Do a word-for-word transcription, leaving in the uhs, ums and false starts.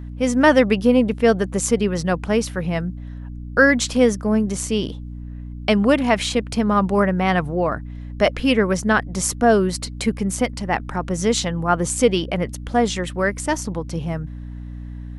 His mother, beginning to feel that the city was no place for him, urged his going to sea, and would have shipped him on board a man of war, but Peter was not disposed to consent to that proposition while the city and its pleasures were accessible to him.